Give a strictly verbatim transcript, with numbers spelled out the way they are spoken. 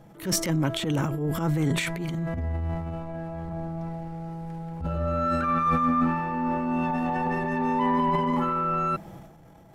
Christian Macellaro Ravel spielen.